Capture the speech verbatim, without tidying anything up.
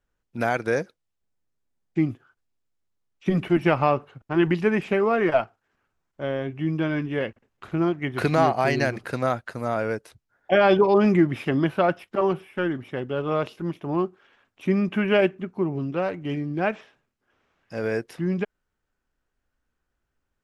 Nerede? Çin. Çin Türkçe halk. Hani bizde de şey var ya, e, düğünden önce kına gecesi mi Kına, aynen, yapılıyordu? kına kına, evet. Herhalde onun gibi bir şey. Mesela açıklaması şöyle bir şey. Biraz araştırmıştım onu. Çin Tüccar etnik grubunda gelinler Evet. düğünden